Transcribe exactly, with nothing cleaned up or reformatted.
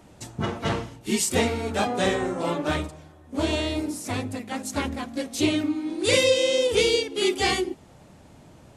He stayed up there all night. When Santa got stuck up the chimney, he began